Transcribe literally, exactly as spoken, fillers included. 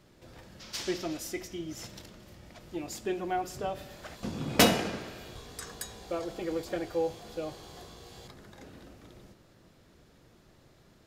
based on the sixties, you know, spindle mount stuff. But we think it looks kind of cool, so.